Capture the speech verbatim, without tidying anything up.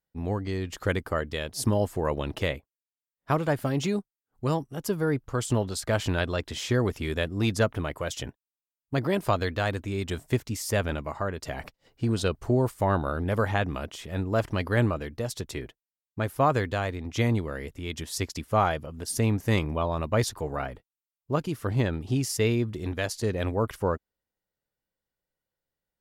mortgage, credit card debt, small four oh one k. How did I find you? Well, that's a very personal discussion I'd like to share with you that leads up to my question. My grandfather died at the age of fifty-seven of a heart attack. He was a poor farmer, never had much, and left my grandmother destitute. My father died in January at the age of sixty-five of the same thing while on a bicycle ride. Lucky for him, he saved, invested, and worked for a